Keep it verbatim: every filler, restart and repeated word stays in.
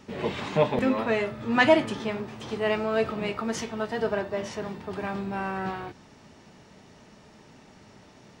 Dunque, magari ti, ti chiederemo noi come, come secondo te dovrebbe essere un programma